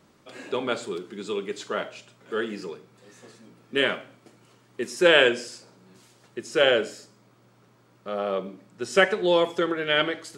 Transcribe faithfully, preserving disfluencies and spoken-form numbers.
Don't mess with it because it'll get scratched very easily. Now, it says, it says, um, the second law of thermodynamics,